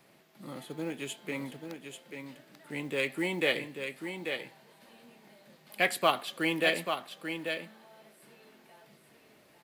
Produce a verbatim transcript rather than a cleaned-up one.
Oh, so then it just binged, then it just binged. Green Day, Green Day, Green Day, Green Day. Xbox, Green Day, Xbox, Green Day.